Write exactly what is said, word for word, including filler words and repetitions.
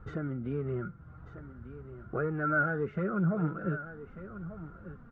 من دينهم، وإنما هذا شيء هم